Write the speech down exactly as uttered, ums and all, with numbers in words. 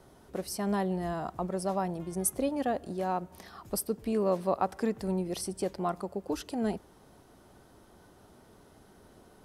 Профессиональное образование бизнес-тренера. Я поступила в открытый университет Марка Кукушкина.